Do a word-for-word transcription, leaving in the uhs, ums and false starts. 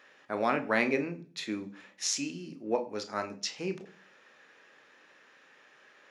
I wanted Rangan to see what was on the table.